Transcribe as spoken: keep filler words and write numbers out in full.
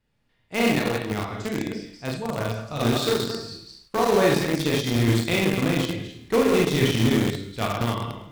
and networking opportunities, as well as other services. For all the latest H S U news and information, go to H S U news dot com.